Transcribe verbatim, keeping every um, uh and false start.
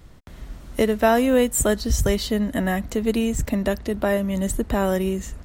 It evaluates legislation and activities conducted by municipalities.